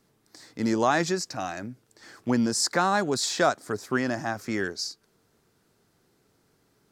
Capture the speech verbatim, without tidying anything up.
In Elijah's time, when the sky was shut for three and a half years,